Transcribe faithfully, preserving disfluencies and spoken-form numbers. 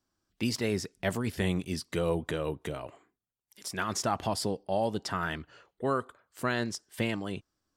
These days, everything is go, go, go. It's nonstop hustle all the time. Work, friends, family.